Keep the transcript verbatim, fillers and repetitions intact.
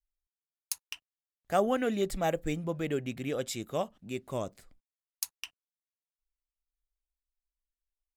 Kawuono liet mar piny bobedo digri ochiko gi koth.